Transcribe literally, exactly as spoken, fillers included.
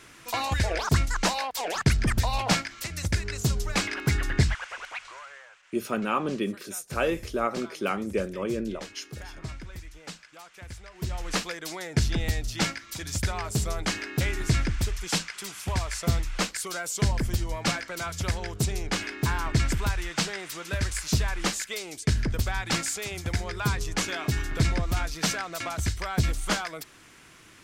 Wir vernahmen den kristallklaren Klang der neuen Lautsprecher.